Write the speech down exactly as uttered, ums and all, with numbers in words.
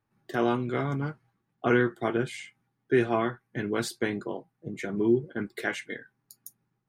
Telangana, Uttar Pradesh, Bihar and West Bengal, and Jammu and Kashmir.